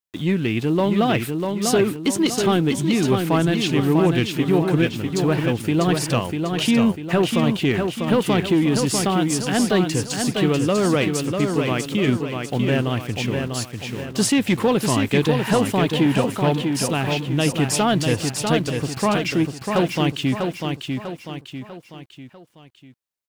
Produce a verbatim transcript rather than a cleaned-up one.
You lead a long life, so isn't it time that you were financially rewarded for your commitment to a healthy lifestyle? Q Health I Q. Health I Q uses science and data to secure lower rates for people like you on their life insurance. To see if you qualify, go to health I Q dot com slash naked scientist to take the proprietary Health I Q.